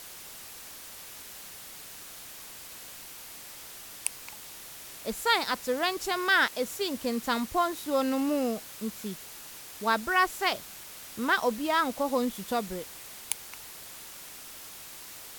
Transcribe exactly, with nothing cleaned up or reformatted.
Esan atorenchema esi nkentamponsuo no mu nti wabra se ma obia nkọ ho nsutobre